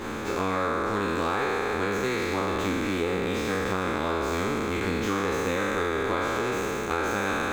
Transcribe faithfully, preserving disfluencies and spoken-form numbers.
are recorded live Wednesdays one to two p m Eastern Time on Zoom. You can join us there for questions.